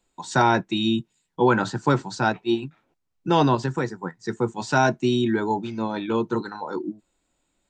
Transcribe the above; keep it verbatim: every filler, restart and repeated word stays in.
Fossati, o bueno, se fue Fossati. No, no, se fue, se fue. Se fue Fossati, luego vino el otro que no.